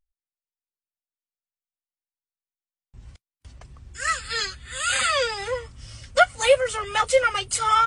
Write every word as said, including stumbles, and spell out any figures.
The flavors are melting on my tongue.